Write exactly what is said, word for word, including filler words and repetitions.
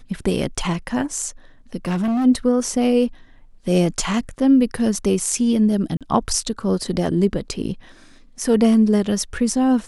If they attack us, the government will say they attack them because they see in them an obstacle to their liberty. So then let us preserve